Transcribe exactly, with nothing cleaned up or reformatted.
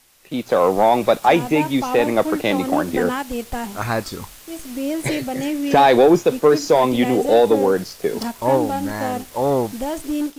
pizza are wrong, but I dig you standing up for candy corn here. I had to. Ty, what was the first song you knew all the words to? Oh man, oh.